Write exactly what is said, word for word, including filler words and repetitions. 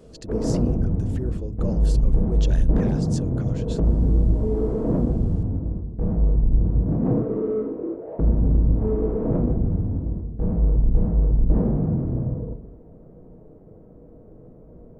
was to be seen of the fearful gulfs over which I had passed so cautiously.